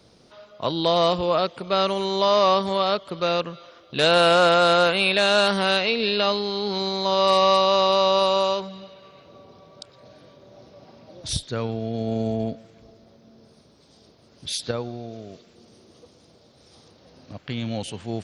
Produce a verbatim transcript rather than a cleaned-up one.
الله أكبر الله أكبر لا إله إلا الله. استووا استووا أقيموا صفوف